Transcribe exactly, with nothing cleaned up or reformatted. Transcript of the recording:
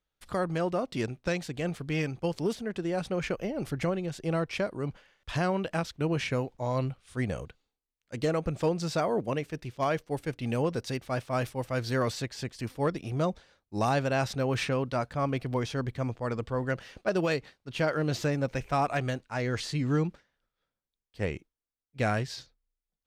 card mailed out to you, and thanks again for being both a listener to the Ask Noah Show and for joining us in our chat room, pound Ask Noah Show on Freenode. Again, open phones this hour, one eight five five, four five zero, N O A H, that's eight five five, four five zero, six six two four. The email, live at ask noah show dot com. Make your voice heard, become a part of the program. By the way, the chat room is saying that they thought I meant I R C room. Okay, guys,